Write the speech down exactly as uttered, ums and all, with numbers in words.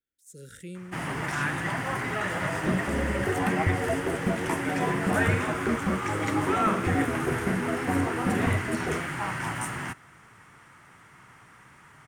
צרכים.